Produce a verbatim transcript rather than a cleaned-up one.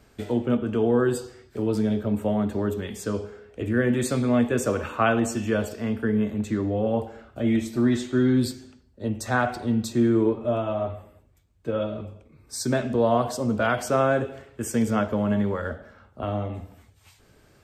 Open up the doors, it wasn't gonna come falling towards me. So if you're gonna do something like this, I would highly suggest anchoring it into your wall. I used three screws and tapped into uh, the cement blocks on the backside. This thing's not going anywhere. Um,